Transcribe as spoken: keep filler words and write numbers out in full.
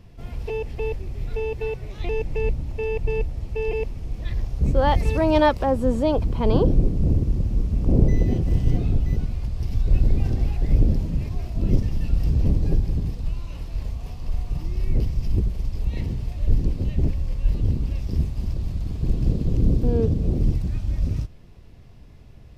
So that's bringing up as a zinc penny. Hmm.